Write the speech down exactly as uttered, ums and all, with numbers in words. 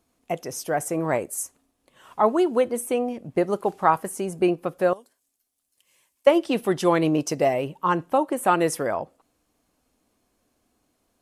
at distressing rates. Are we witnessing biblical prophecies being fulfilled? Thank you for joining me today on Focus on Israel.